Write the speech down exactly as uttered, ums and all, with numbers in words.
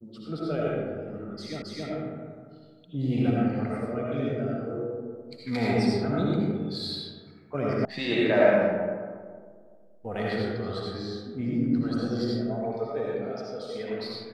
músculos para la información. Y la mejor forma que le he dado medicina a mí es con el... Sí, claro. Por eso, entonces, y tú me estás diciendo, no, te das los fierros.